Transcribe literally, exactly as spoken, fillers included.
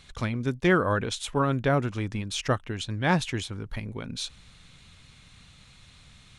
claimed that their artists were undoubtedly the instructors and masters of the penguins.